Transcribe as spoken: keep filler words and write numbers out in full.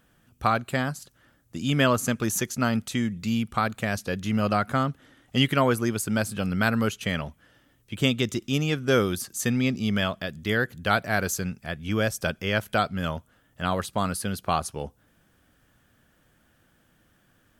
podcast. The email is simply six nine two d podcast at gmail dot com, and you can always leave us a message on the Mattermost channel. If you can't get to any of those, send me an email at derek dot addison at u s dot a f dot mil, and I'll respond as soon as possible.